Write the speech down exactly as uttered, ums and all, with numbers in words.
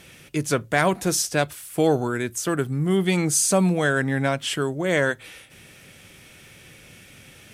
It's about to step forward. It's sort of moving somewhere and you're not sure where.